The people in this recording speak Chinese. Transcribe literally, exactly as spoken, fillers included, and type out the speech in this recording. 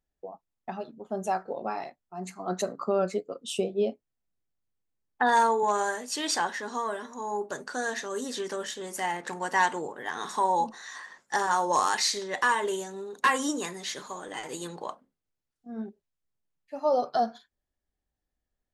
国，然后一部分在国外完成了整个这个学业。呃，我其实小时候，然后本科的时候一直都是在中国大陆，然后，呃，我是二零二一年的时候来的英国。嗯，之后的呃